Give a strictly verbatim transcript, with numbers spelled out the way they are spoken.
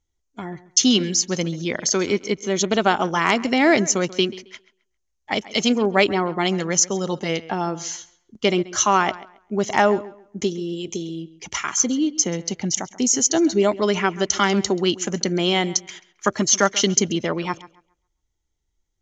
our teams within a year. So it, it's there's a bit of a, a lag there. And so I think I, I think we're right now we're running the risk a little bit of getting caught without the the capacity to to construct these systems. We don't really have the time to wait for the demand for construction to be there. We have to